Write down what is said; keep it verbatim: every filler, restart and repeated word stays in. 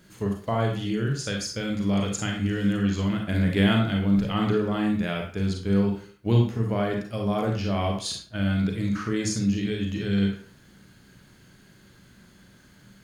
For five years, I've spent a lot of time here in Arizona. And again, I want to underline that this bill will provide a lot of jobs and increase in G- uh,